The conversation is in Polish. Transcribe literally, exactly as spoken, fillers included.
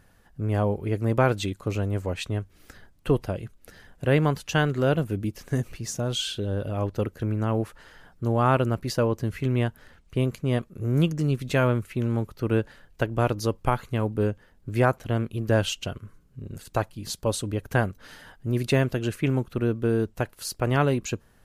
miał jak najbardziej korzenie właśnie tutaj. Raymond Chandler, wybitny pisarz, autor kryminałów noir, napisał o tym filmie pięknie: nigdy nie widziałem filmu, który tak bardzo pachniałby wiatrem i deszczem w taki sposób jak ten. Nie widziałem także filmu, który by tak wspaniale i przy